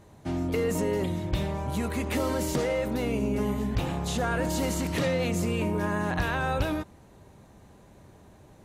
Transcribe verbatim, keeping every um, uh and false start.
Is it you could come and save me and try to chase it crazy right out of